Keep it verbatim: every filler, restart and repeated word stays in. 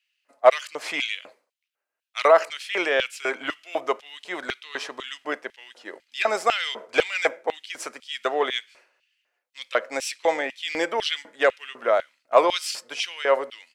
Арахнофілія. Арахнофілія – це любов до павуків для того, щоб любити павуків. Я не знаю, для мене павуки – це такі доволі, ну так, насікомі, які не дуже я полюбляю. Але ось до чого я веду.